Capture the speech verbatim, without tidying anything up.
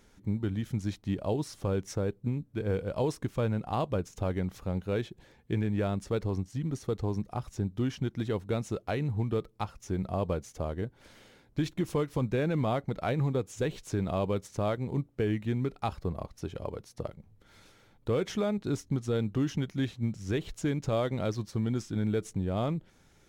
beliefen sich die Ausfallzeiten, äh, ausgefallenen Arbeitstage in Frankreich in den Jahren zweitausendsieben bis zweitausendachtzehn durchschnittlich auf ganze hundertachtzehn Arbeitstage. Dicht gefolgt von Dänemark mit hundertsechzehn Arbeitstagen und Belgien mit achtundachtzig Arbeitstagen. Deutschland ist mit seinen durchschnittlichen sechzehn Tagen, also zumindest in den letzten Jahren,